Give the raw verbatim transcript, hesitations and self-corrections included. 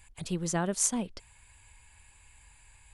and he was out of sight.